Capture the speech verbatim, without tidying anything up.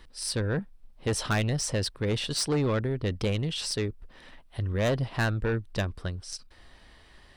Sir, His Highness has graciously ordered a Danish soup and red Hamburg dumplings.